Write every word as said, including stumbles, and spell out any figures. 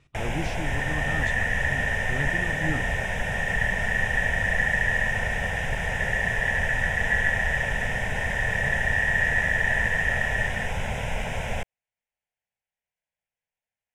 I wish you would not ask me, for I do not know.